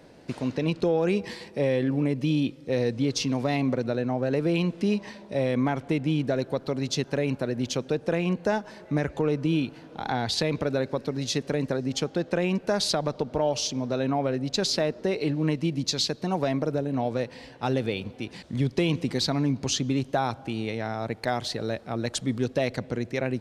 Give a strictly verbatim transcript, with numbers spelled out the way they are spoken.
I contenitori, eh, lunedì eh, dieci novembre dalle nove alle venti, eh, martedì dalle quattordici e trenta alle diciotto e trenta, mercoledì eh, sempre dalle quattordici e trenta alle diciotto e trenta, sabato prossimo dalle nove alle diciassette e lunedì diciassette novembre dalle nove alle venti. Gli utenti che saranno impossibilitati a recarsi all'ex biblioteca per ritirare i